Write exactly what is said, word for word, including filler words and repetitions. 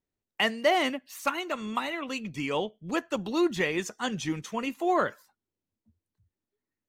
and then signed a minor league deal with the Blue Jays on June twenty-fourth.